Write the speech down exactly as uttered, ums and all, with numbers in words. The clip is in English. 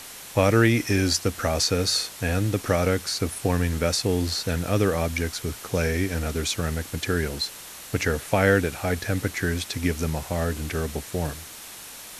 Pottery is the process and the products of forming vessels and other objects with clay and other ceramic materials, which are fired at high temperatures to give them a hard and durable form.